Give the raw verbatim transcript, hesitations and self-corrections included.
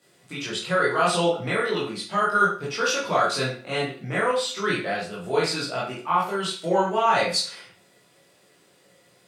Features Kerry Russell, Mary Louise Parker, Patricia Clarkson, and Meryl Streep as the voices of the author's four wives.